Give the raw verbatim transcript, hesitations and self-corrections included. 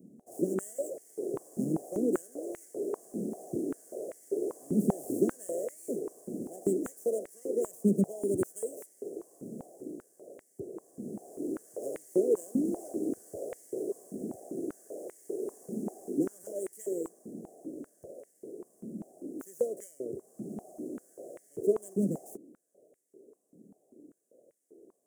With the ball at his feet. And Foden. Now Harry Kane. Sissoko. Foden with it.